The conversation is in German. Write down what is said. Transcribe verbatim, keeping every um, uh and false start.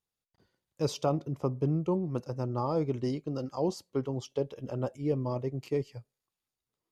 Es stand in Verbindung mit einer nahe gelegenen Ausbildungsstätte in einer ehemaligen Kirche.